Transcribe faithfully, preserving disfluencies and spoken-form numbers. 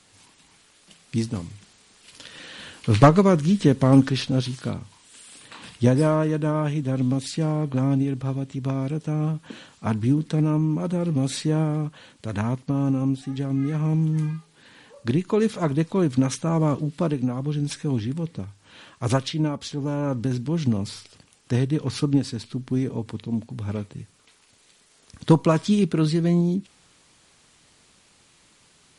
Význam. V Bhagavad Gítě pán Krishna říká: Yada yada hi dharmasya glanir-bhavati bharata adbhyutanam adharmasya tadátmánam sijamyaham. Kdykoliv a kdekoliv nastává úpadek náboženského života a začíná převládat bezbožnost, tehdy osobně sestupuji o potomku Bharaty. To platí i pro zjevení